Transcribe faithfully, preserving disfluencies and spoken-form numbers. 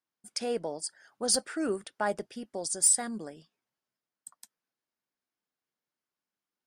of tables was approved by the People's Assembly.